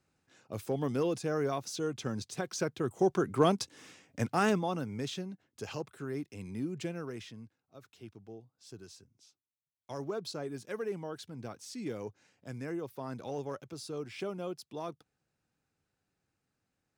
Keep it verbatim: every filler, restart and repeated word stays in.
A former military officer turns tech sector corporate grunt, and I am on a mission to help create a new generation of capable citizens. Our website is everyday marksman dot co, and there you'll find all of our episode show notes, blog